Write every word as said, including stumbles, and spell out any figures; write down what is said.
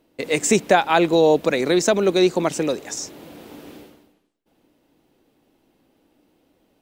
exista algo por ahí. Revisamos lo que dijo Marcelo Díaz.